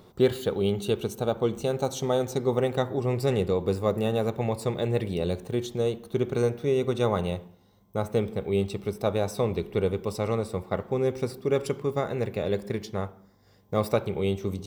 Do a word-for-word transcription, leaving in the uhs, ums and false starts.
Pierwsze ujęcie przedstawia policjanta trzymającego w rękach urządzenie do obezwładniania za pomocą energii elektrycznej, który prezentuje jego działanie. Następne ujęcie przedstawia sondy, które wyposażone są w harpuny, przez które przepływa energia elektryczna. Na ostatnim ujęciu widzimy